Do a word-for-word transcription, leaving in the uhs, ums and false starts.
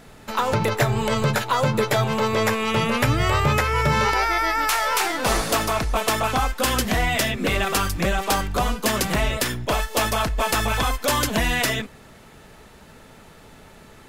Outcome, outcome. Pop कौन है मेरा बाप, मेरा पॉप कौन कौन है? पॉप पॉप पॉप पॉप कौन है?